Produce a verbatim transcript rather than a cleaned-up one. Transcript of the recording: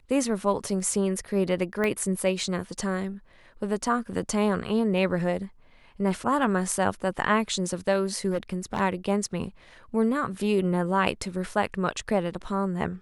These revolting scenes created a great sensation at the time, with the talk of the town and neighborhood, and I flattered myself that the actions of those who had conspired against me were not viewed in a light to reflect much credit upon them.